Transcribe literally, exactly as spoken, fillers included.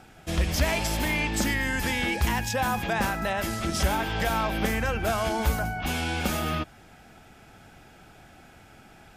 It takes me to the edge of madness, the shock of being alone.